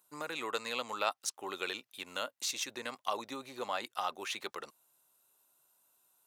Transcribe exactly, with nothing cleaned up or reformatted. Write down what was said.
മ്യാൻമറിലുടനീളമുള്ള സ്കൂളുകളിൽ ഇന്ന് ശിശുദിനം ഔദ്യോഗികമായി ആഘോഷിക്കപ്പെടുന്നു.